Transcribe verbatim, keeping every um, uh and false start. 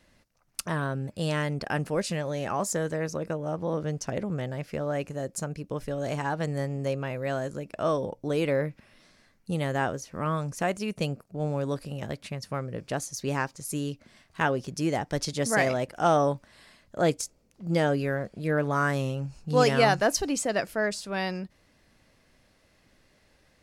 Um, and unfortunately, also, there's like a level of entitlement. I feel like that some people feel they have, and then they might realize like, oh, later, you know, that was wrong. So I do think when we're looking at like transformative justice, we have to see how we could do that. But to just right. say like, oh, like, no, you're you're lying. You well, know? Yeah, that's what he said at first when